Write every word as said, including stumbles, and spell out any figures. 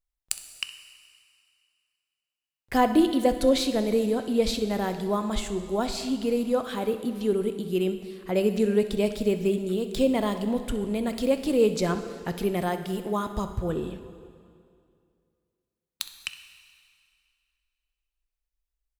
Kandi ithatũ ciganĩrĩirio iria cirĩ na rangi wa macungwa cihingĩrĩirio harĩ ithiũrũrĩ igĩrĩ, harĩa gĩthiũrũrĩ kĩrĩa kĩrĩ thĩinĩ kĩna rangi mũtune na kĩrĩa kĩrĩ nja kĩrĩ na rangi wa purple.